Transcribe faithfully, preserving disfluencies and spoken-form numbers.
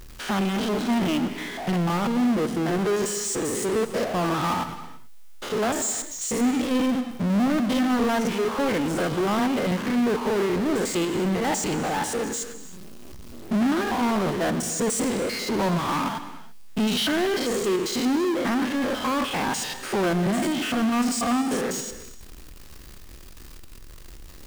Financial planning and modeling with members specific to Omaha. Plus, syndicated more generalized recordings of live and pre-recorded real estate investing classes. Not all of them specific to Omaha. Be sure to stay tuned after the podcast for a message from our sponsors.